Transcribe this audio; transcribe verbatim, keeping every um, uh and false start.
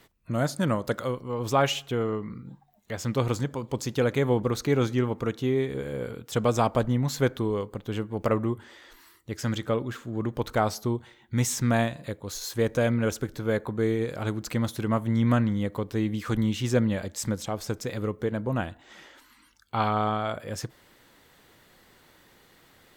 No jasně, no, tak zvlášť já jsem to hrozně pocítil, jaký je obrovský rozdíl oproti třeba západnímu světu, protože opravdu, jak jsem říkal už v úvodu podcastu, my jsme jako světem, respektive jakoby hollywoodskýma studiama vnímaný jako ty východnější země, ať jsme třeba v srdci Evropy nebo ne. A já si